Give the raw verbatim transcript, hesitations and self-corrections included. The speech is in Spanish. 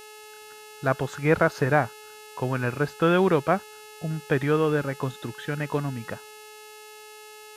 La posguerra será, como en el resto de Europa, un periodo de reconstrucción económica.